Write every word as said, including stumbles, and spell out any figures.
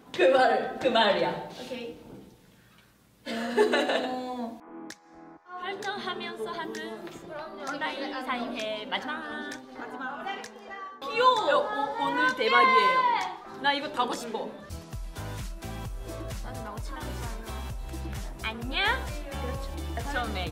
그 말, 그 말이야. 오케이. 활동하면서 하는 온라인 사인회 마지막. 마지막. 귀여워. 야, 오, 오늘 대박이에요. 나 이거 타고 싶어. 나도 나고 친하게 살아. 안녕. 그렇죠. 처음에.